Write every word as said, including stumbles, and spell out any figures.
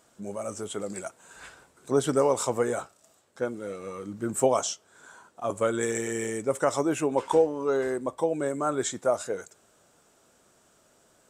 במובן הזה של המילה. הקדוש מדבר על חוויה, כן, במפורש. אבל דווקא החדש הוא מקור, מקור מהימן לשיטה אחרת.